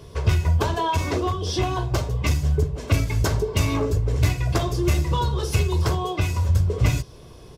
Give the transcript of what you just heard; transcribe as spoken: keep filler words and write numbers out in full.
À la revanche, quand tous les pauvres s'y mettront.